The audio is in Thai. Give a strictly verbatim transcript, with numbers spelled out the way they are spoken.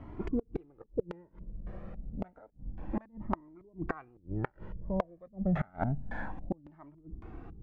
เมื่อกี้มันก็คือมันก็ไม่ได้ทำร่วมกันอย่างเงี้ยพ่อกูก็ต้องไปหาคนทำธุรกิจ